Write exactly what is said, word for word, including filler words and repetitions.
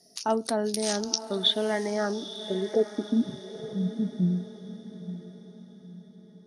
Hau-taldean, auzolanean, elite txiki sortu zen.